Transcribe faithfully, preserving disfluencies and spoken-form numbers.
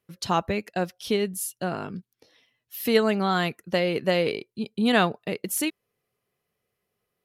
topic of kids um, feeling like they, they, you know, it seems